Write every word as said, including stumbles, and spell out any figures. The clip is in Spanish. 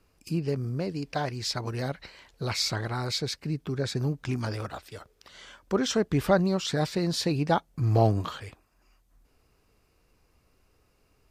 y de meditar y saborear las Sagradas Escrituras en un clima de oración. Por eso Epifanio se hace enseguida monje.